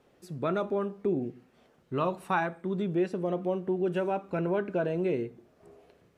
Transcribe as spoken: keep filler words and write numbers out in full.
one upon two log five to the base one upon two को जब आप convert करेंगे